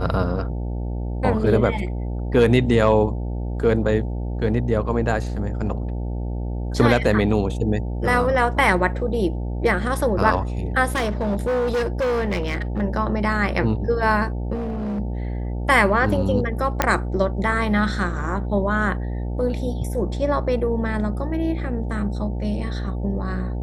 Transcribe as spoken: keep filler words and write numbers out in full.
อ่าอ่าอ๋แบบอคือถ้าแบบนี้แหละเกินนิดเดียวเกินไปเกินนิดเดียวก็ไม่ได้ใช่ไหมขนมเนี่ยคือใช่ค่ะ มันแล้วแต่เมนูใช่ไหมอ่าแล้วแล้วแต่วัตถุดิบอย่างถ้าสมมติว่าอ่าโอเคอาใส่ผงฟูเยอะเกินอย่างเงี้ยมันก็ไม่ได้แออืมบเกลืออืมแต่ว่าอืจริงๆมันมก็ปรับลดได้นะคะเพราะว่าบางทีสูตรที่เราไปดูมาเราก็ไม่ได้ทำตามเขาเป๊ะอะค่ะคุณว่า